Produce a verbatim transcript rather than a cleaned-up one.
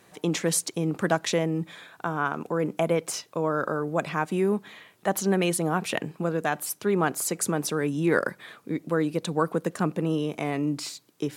interest in production um, or in edit or, or what have you, that's an amazing option, whether that's three months, six months, or a year, where you get to work with the company, and if